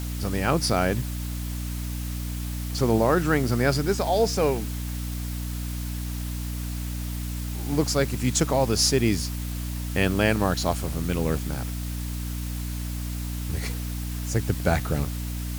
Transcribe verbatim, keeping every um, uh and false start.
is on the outside. So the large ring's on the outside. This also looks like if you took all the cities and landmarks off of a Middle Earth map. It's like the background.